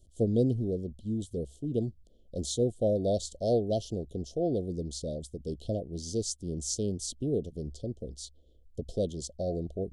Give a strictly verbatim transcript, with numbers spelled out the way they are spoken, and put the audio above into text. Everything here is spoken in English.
for men who have abused their freedom and so far lost all rational control over themselves that they cannot resist the insane spirit of intemperance. The pledge is all important.